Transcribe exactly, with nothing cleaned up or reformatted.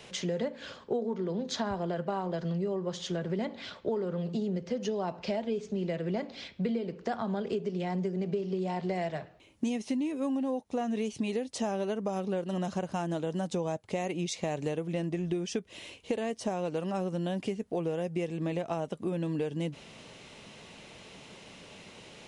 Çileri ogurluğun çağılar bağlarının yol başçıları bilen olorun iýmite jogapkär resmiler bilen bilelikde amal edilýändigini belliýärler. Nefsini öňüne oklan resmiler çağılar bağlarının naharhanalarına jogapkär işgärleri bilen dil döşüp her çağılaryň agzyndan kesip olara berilmeli azyk önümlerini